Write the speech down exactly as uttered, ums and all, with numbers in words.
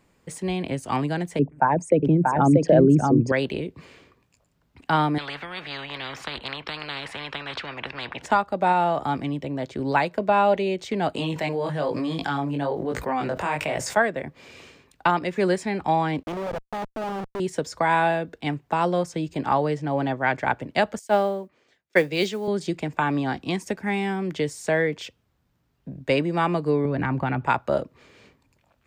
Listening, it's only going to take five seconds, five um, seconds to at least um, rate it. Um, and leave a review, you know, say anything nice, anything that you want me to maybe talk about, um, anything that you like about it, you know, anything will help me, um, you know, with growing the podcast further. Um, if you're listening on any other platform, please subscribe and follow so you can always know whenever I drop an episode. For visuals, you can find me on Instagram. Just search Baby Mama Guru and I'm going to pop up.